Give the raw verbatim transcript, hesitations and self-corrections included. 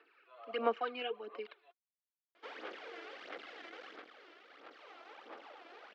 Домофон не работает.